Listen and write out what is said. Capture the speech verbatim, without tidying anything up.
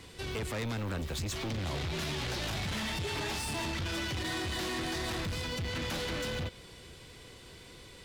F M noranta-sis punt nou.